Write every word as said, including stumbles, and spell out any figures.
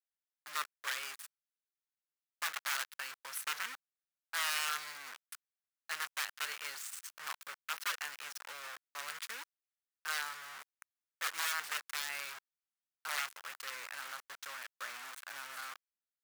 the brave think about it twenty-four seven. Um, and the fact that it is not for profit and is all voluntary. Um, but at the end of the day, I love what we do, and I love the joy it brings, and I love